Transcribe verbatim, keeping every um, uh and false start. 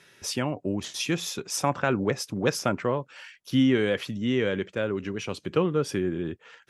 au C I U S Central West, West Central, qui est euh, affilié à l'hôpital au Jewish Hospital. Là, c'est